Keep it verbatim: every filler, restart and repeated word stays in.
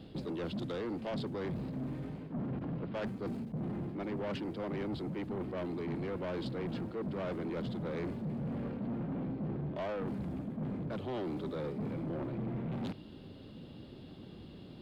than yesterday, and possibly the fact that many Washingtonians and people from the nearby states who could drive in yesterday are at home today in mourning.